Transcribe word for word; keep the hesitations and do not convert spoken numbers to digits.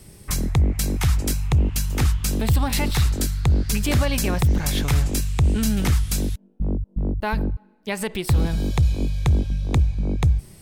Вы сумасшедший? Где болит, я вас спрашиваю? Угу. Так, я записываю.